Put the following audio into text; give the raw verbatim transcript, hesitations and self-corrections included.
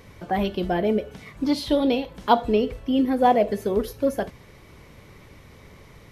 पता है के बारे में, जिस शो ने अपने तीन हज़ार एपिसोड्स तो